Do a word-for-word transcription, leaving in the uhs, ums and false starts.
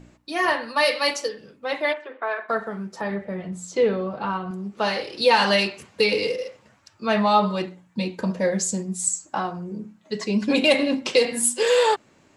Yeah, my my t- my parents are far, far from tiger parents too. Um, but yeah, like they, my mom would make comparisons um, between me and kids.